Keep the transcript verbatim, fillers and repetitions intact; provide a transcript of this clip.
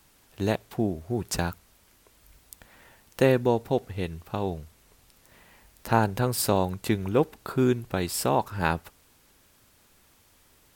และผู้ฮู้จักแต่บ่พบเห็นพระองค์ท่านทั้งสองจึงลบคืนไปซอกหา